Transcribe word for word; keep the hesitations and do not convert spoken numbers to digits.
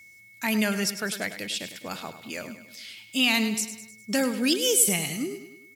I know this perspective shift will help you. And the reason